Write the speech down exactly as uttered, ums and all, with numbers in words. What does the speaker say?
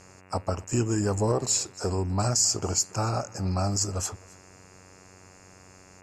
A partir de llavors el mas restà en mans de la família.